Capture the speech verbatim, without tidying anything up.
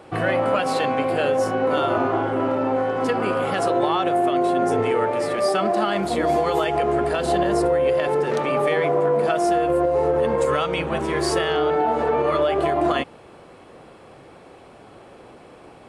Great question, because um, timpani has a lot of functions in the orchestra. Sometimes you're more like a percussionist, where you have to be very percussive and drummy with your sound, more like you're playing